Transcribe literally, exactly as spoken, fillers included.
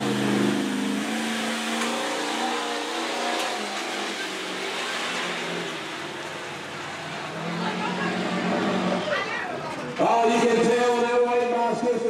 Oh, you can tell that way my sister.